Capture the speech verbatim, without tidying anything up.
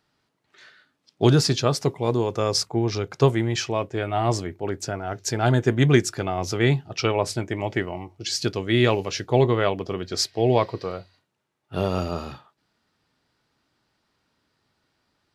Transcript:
Ľudia si často kladú otázku, že kto vymýšľa tie názvy policajnej akcie, najmä tie biblické názvy, a čo je vlastne tým motivom? Či ste to vy, alebo vaši kolegovia, alebo to robíte spolu, ako to je? Uh,